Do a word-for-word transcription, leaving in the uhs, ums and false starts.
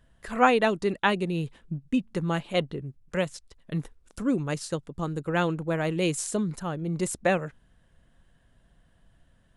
cried out in agony, beat my head and breast, and threw myself upon the ground, where I lay some time in despair.